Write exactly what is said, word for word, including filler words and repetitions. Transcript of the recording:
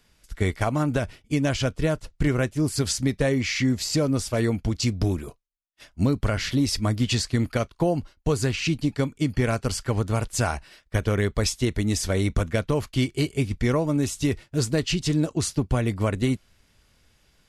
команда, и наш отряд превратился в сметающую все на своем пути бурю. Мы прошлись магическим катком по защитникам императорского дворца, которые по степени своей подготовки и экипированности значительно уступали гвардейцам